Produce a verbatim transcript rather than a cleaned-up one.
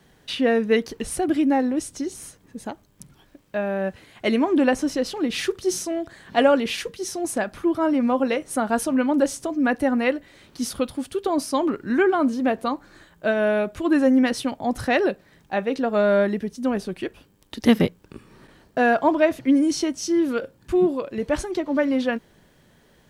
Je suis avec Sabrina Lostis, c'est ça ? Euh, elle est membre de l'association Les Choupissons. Alors les Choupissons, c'est à Plourin-les-Morlaix. C'est un rassemblement d'assistantes maternelles qui se retrouvent toutes ensemble le lundi matin euh, pour des animations entre elles avec leur, euh, les petits dont elles s'occupent. Tout à fait. Euh, en bref, une initiative pour les personnes qui accompagnent les jeunes.